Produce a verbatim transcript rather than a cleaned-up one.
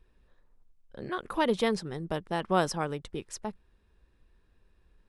Not quite a gentleman, but that was hardly to be expected.